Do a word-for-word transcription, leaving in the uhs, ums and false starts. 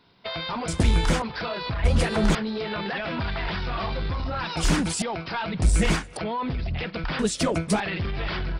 I'ma speak dumb cause I ain't got no money and I'm laughing my ass off. Troops, yo, proudly present Quan Music at the fullest, yo, right at it.